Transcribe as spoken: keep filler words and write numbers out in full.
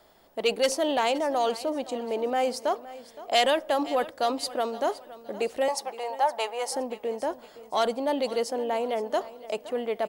regression line, and also which will minimize the error term what comes from the difference between the deviation between the original regression line and the actual data